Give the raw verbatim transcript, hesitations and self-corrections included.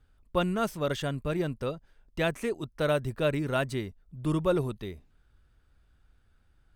पन्नास वर्षांपर्यंत त्याचे उत्तराधिकारी राजे दुर्बल होते.